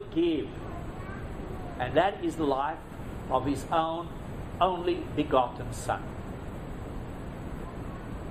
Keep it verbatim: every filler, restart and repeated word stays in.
give. And that is the life of his own only begotten Son.